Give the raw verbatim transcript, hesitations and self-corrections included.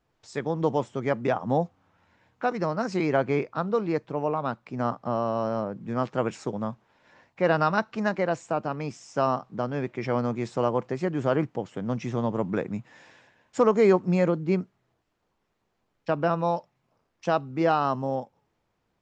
secondo posto che abbiamo. Capita una sera che andò lì e trovo la macchina eh, di un'altra persona, che era una macchina che era stata messa da noi perché ci avevano chiesto la cortesia di usare il posto e non ci sono problemi. Solo che io mi ero di... ci abbiamo... ci abbiamo